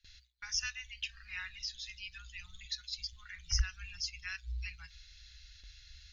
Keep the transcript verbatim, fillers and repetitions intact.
Basada en hechos reales sucedidos de un exorcismo realizado en la Ciudad del Vaticano.